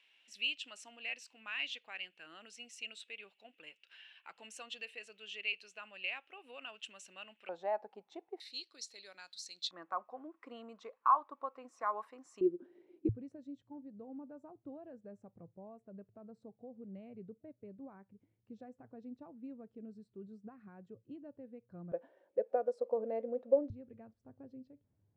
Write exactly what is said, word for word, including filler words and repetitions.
As vítimas são mulheres com mais de quarenta anos e ensino superior completo. A Comissão de Defesa dos Direitos da Mulher aprovou na última semana um projeto que tipifica o estelionato sentimental como um crime de alto potencial ofensivo. E por isso a gente convidou uma das autoras dessa proposta, a deputada Socorro Neri, do P P do Acre, que já está com a gente ao vivo aqui nos estúdios da rádio e da T V Câmara. Deputada Socorro Neri, muito bom dia, obrigada por estar com a gente aqui.